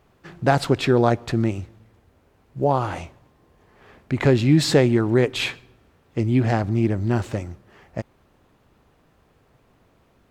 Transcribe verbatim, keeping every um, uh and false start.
That's what you're like to me. Why? Because you say you're rich and you have need of nothing.